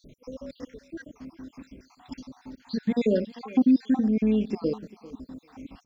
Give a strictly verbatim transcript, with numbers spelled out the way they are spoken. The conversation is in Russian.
сбер, не видел.